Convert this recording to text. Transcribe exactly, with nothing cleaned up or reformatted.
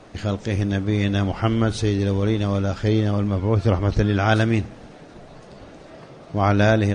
خلقه نبينا محمد سيد الأولين والآخرين والمبعوث رحمة للعالمين وعلى آله